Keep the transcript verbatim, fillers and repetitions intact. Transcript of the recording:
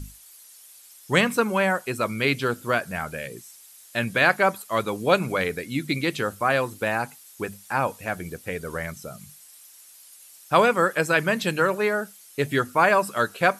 Ransomware is a major threat nowadays, and backups are the one way that you can get your files back without having to pay the ransom. However, as I mentioned earlier, if your files are kept